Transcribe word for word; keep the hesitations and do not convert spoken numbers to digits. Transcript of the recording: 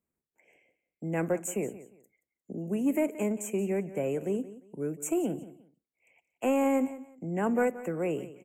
Number two, weave it into your daily routine. And number three,